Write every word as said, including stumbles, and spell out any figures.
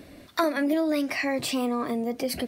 Um, I'm gonna link her channel in the description.